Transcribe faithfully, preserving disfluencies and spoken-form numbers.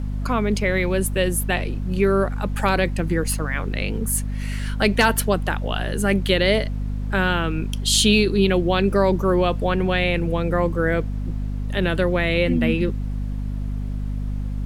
commentary was this, that you're a product of your surroundings. Like, that's what that was. I get it. Um, she, you know, one girl grew up one way and one girl grew up another way, and mm-hmm. they